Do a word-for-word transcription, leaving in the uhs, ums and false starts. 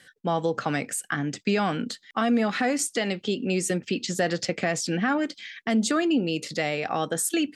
Marvel Comics and beyond. I'm your host, Den of Geek News and Features editor Kirsten Howard, and joining me today are the sleep